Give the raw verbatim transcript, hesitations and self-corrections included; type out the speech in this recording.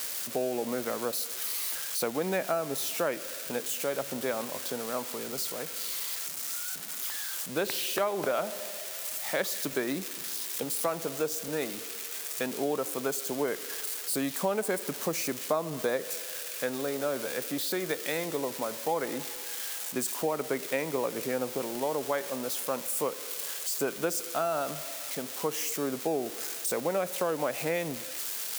ball or move our wrist. So when that arm is straight and it's straight up and down, I'll turn around for you this way. This shoulder has to be in front of this knee in order for this to work. So you kind of have to push your bum back and lean over. If you see the angle of my body, there's quite a big angle over here, and I've got a lot of weight on this front foot so that this arm can push through the ball. So when I throw my hand